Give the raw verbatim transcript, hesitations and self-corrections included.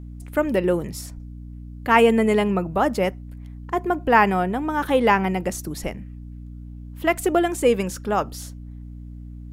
from the loans. Kaya na nilang mag-budget at magplano ng mga kailangan na gastusin. Flexible ang savings clubs.